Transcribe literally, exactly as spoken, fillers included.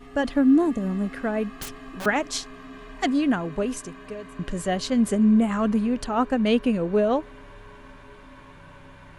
But her mother only cried, "Wretch, have you not wasted goods and possessions, and now do you talk of making a will?"